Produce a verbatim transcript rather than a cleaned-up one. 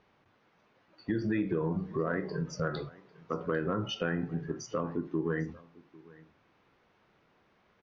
Tuesday dawned bright and sunny, but by lunchtime it had started to rain.